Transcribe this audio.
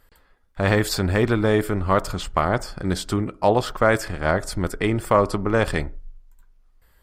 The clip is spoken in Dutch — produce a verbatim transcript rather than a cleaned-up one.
Hij heeft zijn hele leven hard gespaard en is toen alles kwijtgeraakt met één foute belegging.